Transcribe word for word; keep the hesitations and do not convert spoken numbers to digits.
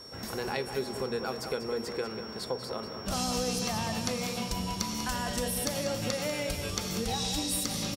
an den Einflüssen von den achtzigern, neunzigern des Rocks an.